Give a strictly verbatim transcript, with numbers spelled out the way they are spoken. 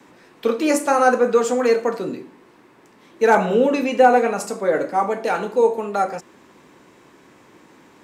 తృతీయ స్థానాధిపతి దోషం కూడా ఏర్పడుతుంది. ఇలా మూడు విధాలుగా నష్టపోయాడు. కాబట్టి అనుకోకుండా